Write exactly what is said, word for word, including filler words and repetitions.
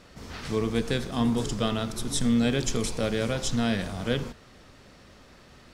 որովհետև ամբողջ բանակցությունները չորս տարի առաջ նա է արել